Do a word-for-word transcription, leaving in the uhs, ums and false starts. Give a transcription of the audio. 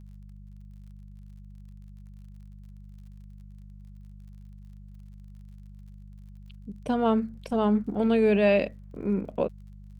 Tamam, tamam. Ona göre ım, o-